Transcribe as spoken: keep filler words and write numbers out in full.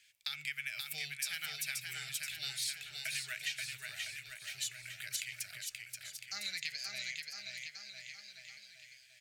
I'm giving it a full ten out of ten words plus an erection in the crowd for someone who gets kicked out. I'm going to give it. I'm going to give it. I'm going to give it. I'm going to give it.